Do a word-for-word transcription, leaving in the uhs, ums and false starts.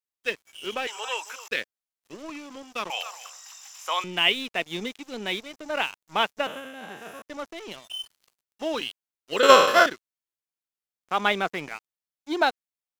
ってうまいものを食ってどういうもんだろう。そんないい旅夢気分なイベントなら松田ってませんよ。もういい、俺は帰る。構いませんが今